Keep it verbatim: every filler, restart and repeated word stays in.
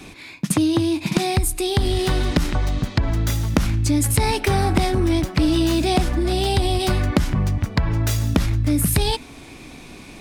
T S D. Just cycle them repeatedly. The